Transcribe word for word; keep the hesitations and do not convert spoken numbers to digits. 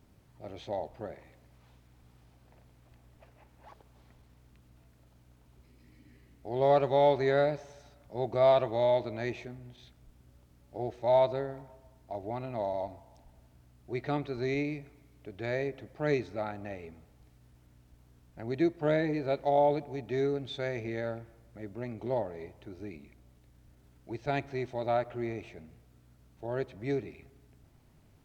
Let us all pray. O Lord of all the earth, O God of all the nations, O Father of one and all, we come to thee today to praise thy name. And we do pray that all that we do and say here may bring glory to thee. We thank thee for thy creation, for its beauty,